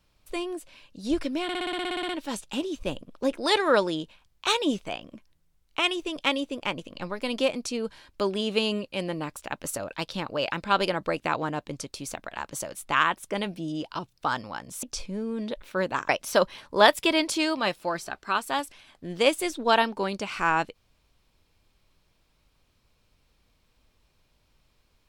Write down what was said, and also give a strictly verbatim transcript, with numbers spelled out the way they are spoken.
things, you can manifest anything, like literally anything, anything, anything, anything. And we're going to get into believing in the next episode. I can't wait. I'm probably going to break that one up into two separate episodes. That's going to be a fun one. Stay tuned for that. Right. So let's get into my four step process. This is what I'm going to have